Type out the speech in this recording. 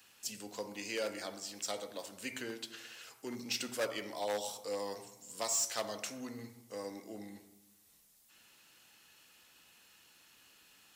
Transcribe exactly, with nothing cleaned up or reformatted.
Wo kommen die her, wie haben sie sich im Zeitablauf entwickelt und ein Stück weit eben auch, äh, was kann man tun, ähm, um